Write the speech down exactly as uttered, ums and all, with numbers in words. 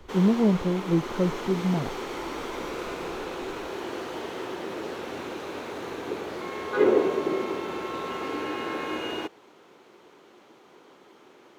In the winter we toasted nuts.